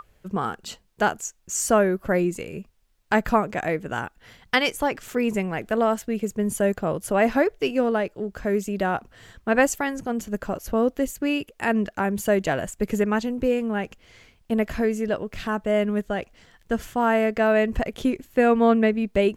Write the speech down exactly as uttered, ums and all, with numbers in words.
of March. That's so crazy. I can't get over that. And it's like freezing. Like the last week has been so cold. So I hope that you're like all cozied up. My best friend's gone to the Cotswold this week and I'm so jealous because imagine being like in a cozy little cabin with like the fire going, put a cute film on, maybe bake